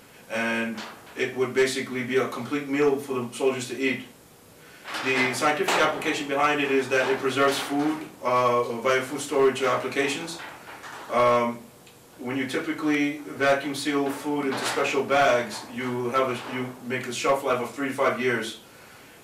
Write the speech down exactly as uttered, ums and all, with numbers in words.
and it would basically be a complete meal for the soldiers to eat. The scientific application behind it is that it preserves food uh, via food storage applications. Um, when you typically vacuum seal food into special bags, you have a, you make a shelf life of three to five years.